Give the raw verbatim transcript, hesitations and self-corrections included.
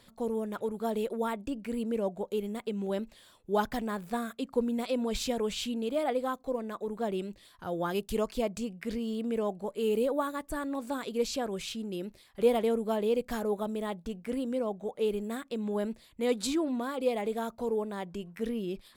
korwo na urugari wa digrii mirongo iri na imwe wakana thaa ikumi na imwe cia rucini riera rigakorwo na urugari wa gikiro kia digrii mirongo iri wagatano thaa igiri cia rucini riera ria urugari rikarugamira digrii mirongo iri na imwe nayo juma riera rigakorwo na digrii